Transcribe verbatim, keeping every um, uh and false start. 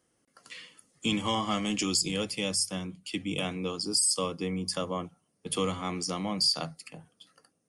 اینها همه جزئیاتی هستند که بی اندازه ساده میتوان به طور همزمان ثبت کرد.